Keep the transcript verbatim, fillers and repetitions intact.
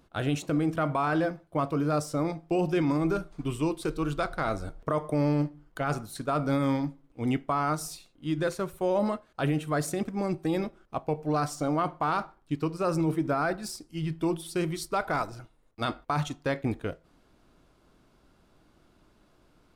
A gente também trabalha com atualização por demanda dos outros setores da casa. Procon, Casa do Cidadão, Unipasse. E dessa forma, a gente vai sempre mantendo a população a par de todas as novidades e de todos os serviços da casa. Na parte técnica,